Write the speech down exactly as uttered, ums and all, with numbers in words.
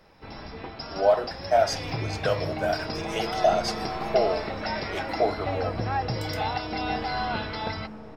Water capacity was double that of the A-class and coal a quarter more.